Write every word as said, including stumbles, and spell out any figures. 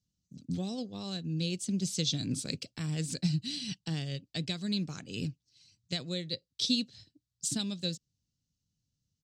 Walla Walla made some decisions, like as a, a governing body, that would keep some of those